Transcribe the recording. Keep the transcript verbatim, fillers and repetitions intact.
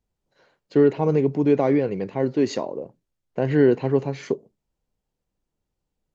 就是他们那个部队大院里面他是最小的，但是他说他说